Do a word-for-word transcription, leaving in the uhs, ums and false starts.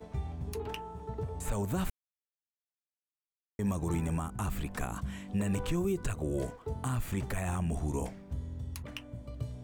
South Africa maguru-inĩ ma Africa na nikio witagwo Africa ya muhuro.